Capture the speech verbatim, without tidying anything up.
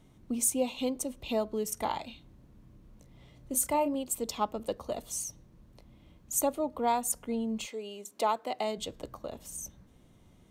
we see a hint of pale blue sky. The sky meets the top of the cliffs. Several grass-green trees dot the edge of the cliffs.